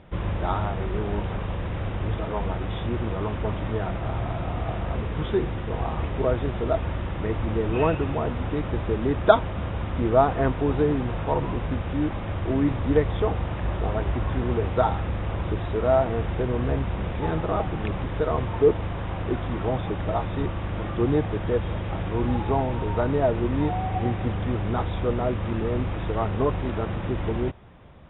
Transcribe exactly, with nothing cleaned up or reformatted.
Là, et nous allons enrichir, nous allons continuer à, à nous pousser, à encourager cela. Mais il est loin de moi l'idée que c'est l'État qui va imposer une forme de culture ou une direction dans la culture ou les arts. Ce sera un phénomène qui viendra de nos différents peuples et qui vont se tracer pour donner peut-être à l'horizon des années à venir une culture nationale guinéenne qui sera notre identité commune.